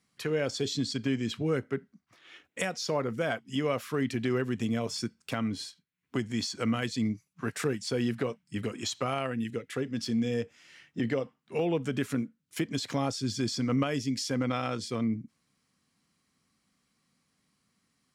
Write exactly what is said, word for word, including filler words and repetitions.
two-hour sessions to do this work. But outside of that, you are free to do everything else that comes with this amazing retreat. So you've got you've got your spa and you've got treatments in there. You've got all of the different fitness classes. There's some amazing seminars on